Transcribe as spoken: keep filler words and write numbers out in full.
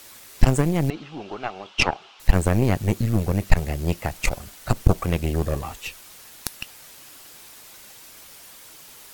Tanzania ne iluongo nang'o chon? Tanzania ne iluongo ni Tanganyika chon kapok ne giyudo loch.